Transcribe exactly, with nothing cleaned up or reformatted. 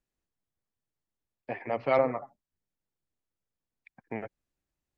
احنا فعلا احنا